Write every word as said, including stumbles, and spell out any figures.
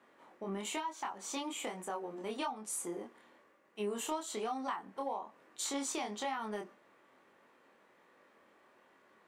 我们需要小心选择我们的用词，比如说使用懒惰、吃线这样的